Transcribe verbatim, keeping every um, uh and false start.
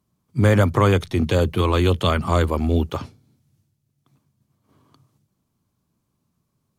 Meidän projektin täytyy olla jotain aivan muuta.